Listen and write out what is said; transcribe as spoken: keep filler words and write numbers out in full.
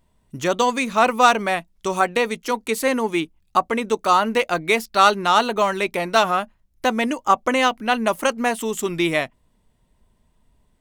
ਜਦੋਂ ਵੀ ਹਰ ਵਾਰ ਮੈਂ ਤੁਹਾਡੇ ਵਿੱਚੋਂ ਕਿਸੇ ਨੂੰ ਵੀ ਆਪਣੀ ਦੁਕਾਨ ਦੇ ਅੱਗੇ ਸਟਾਲ ਨਾ ਲਗਾਉਣ ਲਈ ਕਹਿੰਦਾ ਹਾਂ ਤਾਂ ਮੈਨੂੰ ਆਪਣੇ ਆਪ ਨਾਲ ਨਫ਼ਰਤ ਮਹਿਸੂਸ ਹੁੰਦੀ ਹੈ।